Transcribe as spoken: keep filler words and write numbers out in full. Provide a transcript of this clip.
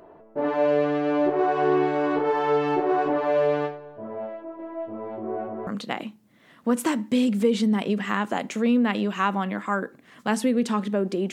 From today. What's that big vision that you have, that dream that you have on your heart? Last week we talked about daydreaming.